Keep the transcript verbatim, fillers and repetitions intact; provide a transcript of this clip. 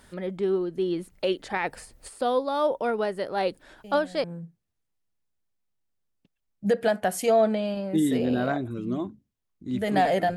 I'm going to do these eight tracks solo? Or was it like, oh, shit. De plantaciones. Sí, de naranjas, ¿no? Y de na- eran